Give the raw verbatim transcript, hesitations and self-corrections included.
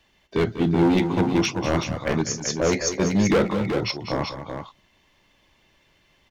der Benue-Kongosprachen eines Zweigs der Niger-Kongo-Sprachen.